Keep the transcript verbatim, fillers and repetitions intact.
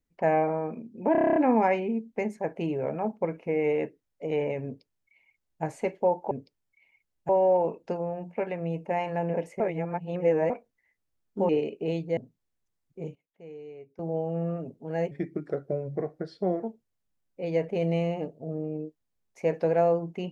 Está, bueno, ahí pensativo, ¿no? Porque em, hace poco o- tuve un problemita en la universidad, ella más mayor, porque ella este, tuvo un- una dificultad con un profesor, ella tiene un cierto grado de autismo.